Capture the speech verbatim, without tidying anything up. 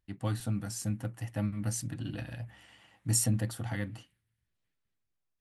بايثون، بس انت بتهتم بس بال بالسنتكس والحاجات دي.